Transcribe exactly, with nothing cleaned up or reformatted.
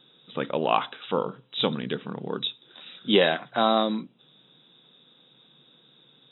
is like a lock for so many different awards. Yeah. Um,